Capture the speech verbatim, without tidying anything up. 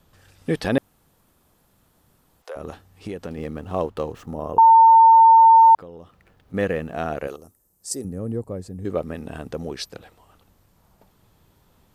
Nythän täällä Hietaniemen hautausmaalla meren äärellä. Sinne on jokaisen hyvä mennä häntä muistelemaan.